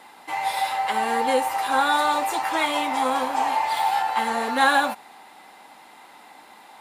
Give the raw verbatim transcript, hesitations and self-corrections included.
and it's called to claim her, and I've